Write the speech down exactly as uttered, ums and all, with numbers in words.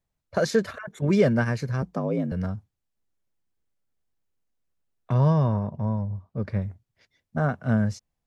他是他主演的还是他导演的呢？哦哦，OK，那嗯。